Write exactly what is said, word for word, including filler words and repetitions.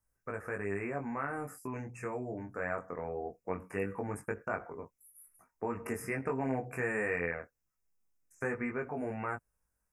Preferiría más un show o un teatro o cualquier como espectáculo, porque siento como que se vive como más